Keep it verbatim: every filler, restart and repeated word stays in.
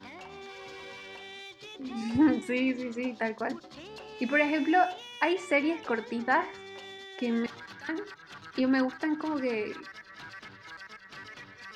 Sí, sí, sí, tal cual. Y por ejemplo, hay series cortitas que me gustan y me gustan como que